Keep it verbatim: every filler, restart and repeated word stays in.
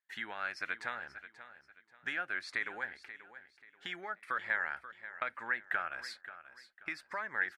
few eyes at a time. The others stayed awake. He worked for Hera, a great goddess. His primary